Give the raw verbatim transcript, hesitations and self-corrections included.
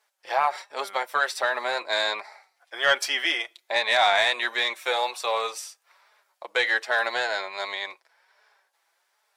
Yeah, it was my first tournament, and and you're on T V. And yeah, and you're being filmed, so it was a bigger tournament, and I mean,